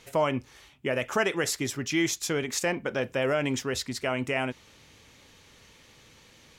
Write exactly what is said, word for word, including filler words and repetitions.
Fine, yeah, their credit risk is reduced to an extent, but their, their earnings risk is going down.